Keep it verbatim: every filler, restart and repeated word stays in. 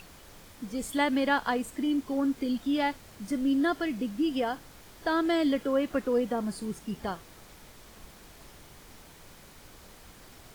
जिसलै मेरा ice cream cone ति'लकियै जमीना पर डिग्गी गेआ तां में लटोए पटोए दा मसूस कीता।